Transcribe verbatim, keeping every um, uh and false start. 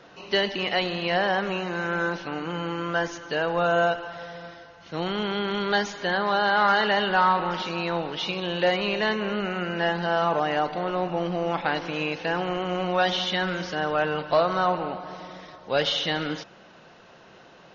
أيام ثم استوى ثم استوى على العرش يغشي الليل النهار يطلبه حثيثا والشمس والقمر والشمس